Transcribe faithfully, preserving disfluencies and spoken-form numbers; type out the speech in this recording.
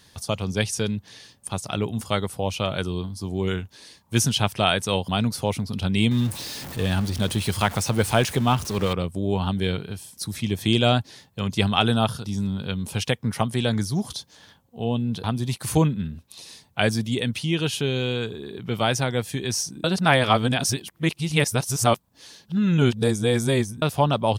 zwanzig sechzehn fast alle Umfrageforscher, also sowohl Wissenschaftler als auch Meinungsforschungsunternehmen, äh, haben sich natürlich gefragt, was haben wir falsch gemacht oder, oder wo haben wir äh, zu viele Fehler. Und die haben alle nach diesen ähm, versteckten Trump-Wählern gesucht und haben sie nicht gefunden. Also die empirische Beweislage dafür ist, naja, wenn er jetzt das ist nö, der vorne aber auch